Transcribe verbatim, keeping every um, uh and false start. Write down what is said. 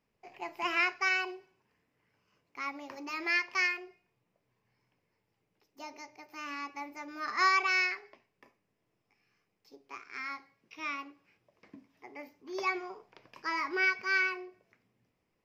kesehatan. Kami udah makan. Jaga kesehatan semua orang. Kita akan terus diam kalau makan.